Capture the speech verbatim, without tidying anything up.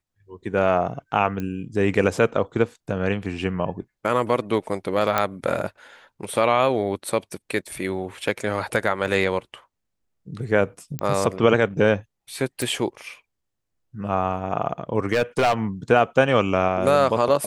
وكده اعمل زي جلسات او كده في التمارين في الجيم او كده. انا برضو كنت بلعب آه، مصارعة واتصبت بكتفي وشكلي محتاج عملية برضو. بجد اتعصبت اه، بالك قد ايه؟ ست شهور. ما ورجعت تلعب بتلعب تاني ولا لا مبطل؟ خلاص